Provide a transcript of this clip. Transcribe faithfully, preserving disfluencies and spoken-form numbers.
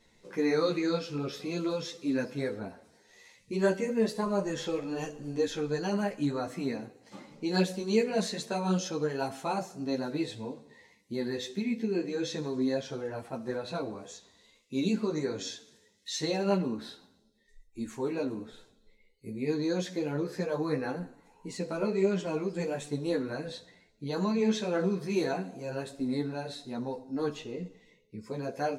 Creó Dios los cielos y la tierra, y la tierra estaba desordenada y vacía, y las tinieblas estaban sobre la faz del abismo, y el Espíritu de Dios se movía sobre la faz de las aguas. Y dijo Dios: sea la luz, y fue la luz. Y vio Dios que la luz era buena, y separó Dios la luz de las tinieblas, y llamó Dios a la luz día, y a las tinieblas llamó noche, y fue la tarde